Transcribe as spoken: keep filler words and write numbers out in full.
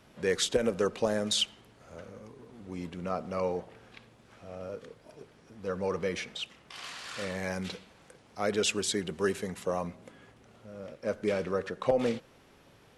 the extent of their plans. Uh, we do not know uh, their motivations. And I just received a briefing from uh, F B I Director Comey.